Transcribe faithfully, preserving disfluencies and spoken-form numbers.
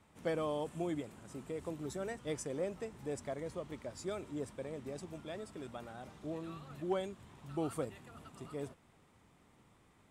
pero muy bien. Así que conclusiones, excelente, descarguen su aplicación y esperen el día de su cumpleaños que les van a dar un buen buffet. Así que